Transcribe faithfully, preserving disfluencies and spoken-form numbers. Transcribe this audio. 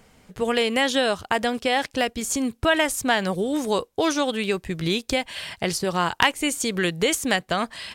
Pour les nageurs à Dunkerque, la piscine Paul Assmann rouvre aujourd'hui au public. Elle sera accessible dès ce matin.